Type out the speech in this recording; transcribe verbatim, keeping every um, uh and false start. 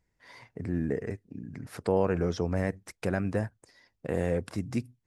ال- الفطار، العزومات، الكلام ده. آه، بتديك